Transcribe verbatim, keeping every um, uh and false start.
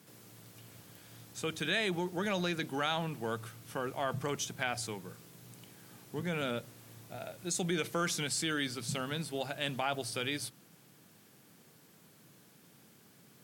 So today, we're, we're going to lay the groundwork for our approach to Passover. We're going to, uh, this will be the first in a series of sermons we'll, and Bible studies.